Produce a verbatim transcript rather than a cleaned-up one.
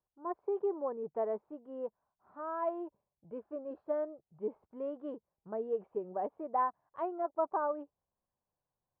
ꯃꯁꯤꯒꯤ ꯃꯣꯅꯤꯇꯔ ꯑꯁꯤꯒꯤ ꯍꯥꯏ ꯗꯦꯐꯤꯅꯤꯁꯟ ꯗꯤꯁꯄ꯭ꯂꯦꯒꯤ ꯃꯌꯦꯛ ꯁꯦꯡꯕ ꯑꯁꯤꯗ ꯑꯩ ꯉꯛꯄ ꯐꯥꯎꯏ꯫